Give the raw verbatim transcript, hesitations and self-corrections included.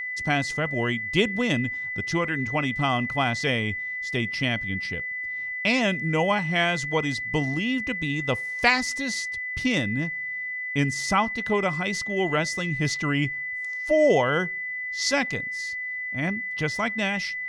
this past February, did win the two hundred twenty pound Class A state championship. And Noah has what is believed to be the fastest pin in South Dakota high school wrestling history, four seconds. And just like Nash,